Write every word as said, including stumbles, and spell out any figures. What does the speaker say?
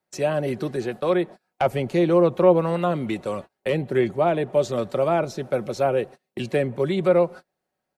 anziani di tutti i settori affinché loro trovino un ambito entro il quale possano trovarsi per passare il tempo libero